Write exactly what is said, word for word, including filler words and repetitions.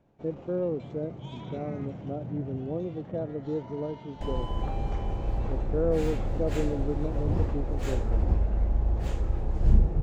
Kent Furrow is set and found that not even one of the cattle gave the life was dead. Kent Furrow was stubborn and would not let the people go.